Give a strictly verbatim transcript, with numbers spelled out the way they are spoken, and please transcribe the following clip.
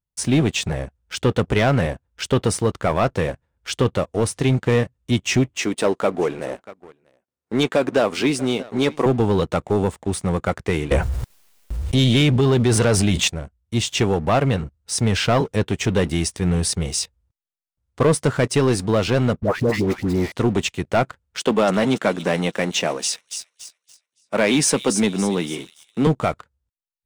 сливочное, что-то пряное, что-то сладковатое, что-то остренькое и чуть-чуть алкогольное. Никогда в жизни не пробовала такого вкусного коктейля. И ей было безразлично, из чего бармен смешал эту чудодейственную смесь. Просто хотелось блаженно похлебывать ее из трубочки так, чтобы она никогда не кончалась. Раиса подмигнула ей. «Ну как?